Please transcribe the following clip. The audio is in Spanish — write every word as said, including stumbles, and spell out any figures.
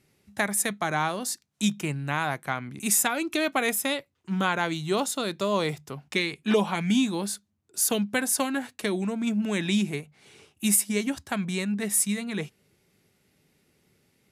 estar separados y que nada cambie. ¿Y saben qué me parece maravilloso de todo esto? Que los amigos son personas que uno mismo elige, y si ellos también deciden elegir